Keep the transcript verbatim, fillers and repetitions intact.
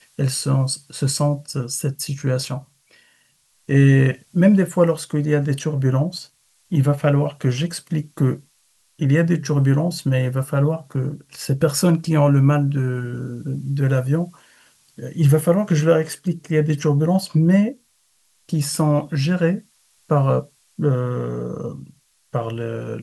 elles sont se sentent cette situation et même des fois lorsqu'il y a des turbulences, il va falloir que j'explique qu'il y a des turbulences, mais il va falloir que ces personnes qui ont le mal de de l'avion, heu, il va falloir que je leur explique qu'il y a des turbulences, mais qui sont gérées par, heu, par le